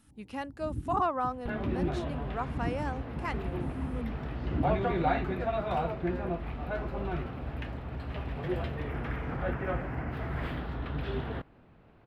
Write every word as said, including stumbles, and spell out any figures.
You can't go far wrong in mentioning Raphael, can you? 아니 우리 라인 괜찮아서 아주 괜찮아. 팔 구 삼 라인.